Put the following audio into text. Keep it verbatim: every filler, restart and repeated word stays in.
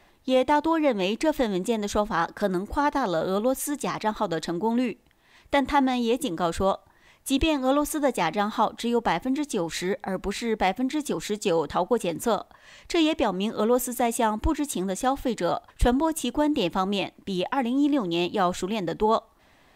也大多认为这份文件的说法可能夸大了俄罗斯假账号的成功率，但他们也警告说，即便俄罗斯的假账号只有 百分之九十 而不是 百分之九十九 逃过检测，这也表明俄罗斯在向不知情的消费者传播其观点方面比二零一六年要熟练得多。